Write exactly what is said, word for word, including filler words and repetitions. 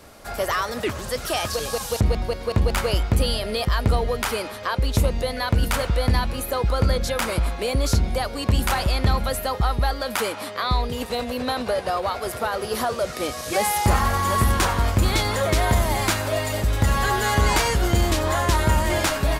Cause all them bitches are catching. Wait, wait, wait, wait, wait, wait, damn, there I go again. I be tripping, I be flipping, I be so belligerent. Man, this shit that we be fighting over so irrelevant. I don't even remember though, I was probably hella bent. Let's go, let's go. Yeah.